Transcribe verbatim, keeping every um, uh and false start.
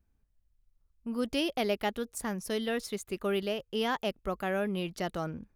গোটেই এলেকাটোত চাঞ্চল্যৰ সৃষ্টি কৰিলে এয়া এক প্ৰকাৰৰ নিৰ্যাতন